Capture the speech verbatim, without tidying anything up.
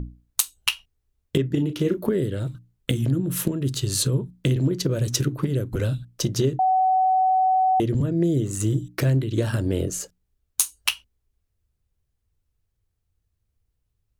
Ebinika erikwera eine omufundikizo erimu ekibara kirikwiragura kigye erimu amaizi kandi eri aha meeza.